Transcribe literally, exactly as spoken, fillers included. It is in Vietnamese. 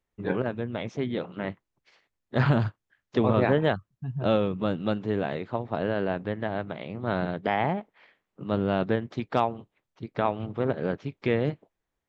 Cũng Dạ. là bên mảng xây dựng này. Trùng Ồ, thế hợp thế à? nhỉ. Ừ, mình mình thì lại không phải là làm bên đa mảng mà đá, mình là bên thi công thi công với lại là thiết kế.